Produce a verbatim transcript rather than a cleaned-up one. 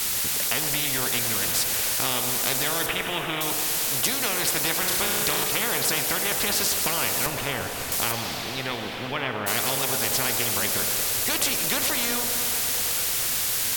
envy your ignorance. Um, and there are people who do notice the difference, but don't care and say thirty F P S is fine. I don't care. Um, you know, whatever. I'll live with it. It's not a game breaker. Good, to, good for you.